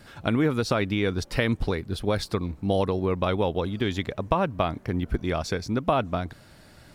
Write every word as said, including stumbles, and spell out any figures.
And we have this idea, this template, this Western model whereby, well, what you do is you get a bad bank and you put the assets in the bad bank.